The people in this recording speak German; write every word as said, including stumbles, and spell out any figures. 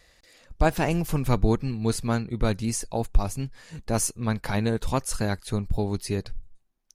Bei Verengung von Verboten muss man überdies aufpassen, dass man keine Trotzreaktion provoziert.